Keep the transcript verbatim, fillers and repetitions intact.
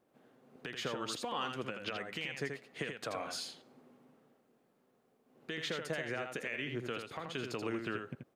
Big Show responds with a gigantic hip toss. Big Show tags out to Eddie, who throws punches to Luther